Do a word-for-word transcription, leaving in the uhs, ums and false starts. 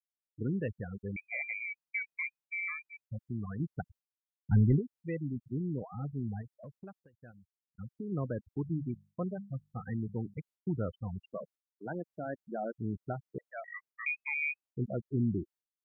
Gründerkerze. Auf den neuen Platz. Angelegt werden die grünen Oasen meist auf Flachdächern. Dazu Norbert Buddenwig von der Fachvereinigung Extruder Schaumstoff. Lange Zeit galten Flachdächer und als undicht.